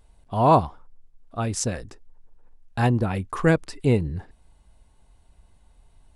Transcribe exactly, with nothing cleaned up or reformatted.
"Ah," I said, and I crept in.